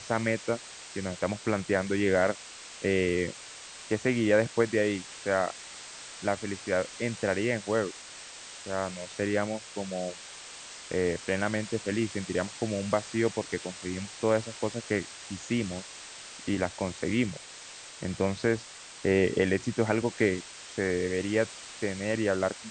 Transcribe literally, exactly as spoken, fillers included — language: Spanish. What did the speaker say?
esa meta que nos estamos planteando llegar, eh, ¿qué seguiría después de ahí? O sea, la felicidad entraría en juego. O sea, no seríamos como eh, plenamente felices, sentiríamos como un vacío porque conseguimos todas esas cosas que hicimos y las conseguimos. Entonces, eh, el éxito es algo que se debería tener y hablar